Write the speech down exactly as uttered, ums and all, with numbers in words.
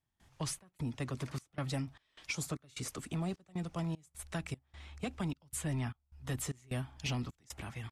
ostatni tego typu sprawdzian szóstoklasistów. I moje pytanie do pani jest takie. Jak pani ocenia decyzję rządu w tej sprawie?